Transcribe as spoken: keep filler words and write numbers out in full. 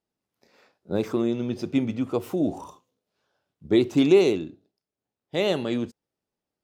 אנחנו היינו מצפים בדיוק הפוך. בית הלל, הם היו